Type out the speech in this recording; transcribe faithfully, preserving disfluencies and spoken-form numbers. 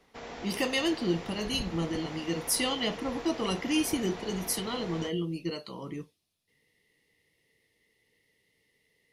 Il cambiamento del paradigma della migrazione ha provocato la crisi del tradizionale modello migratorio.